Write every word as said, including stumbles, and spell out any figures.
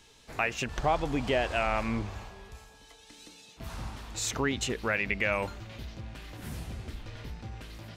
I should probably get um, Screech it ready to go.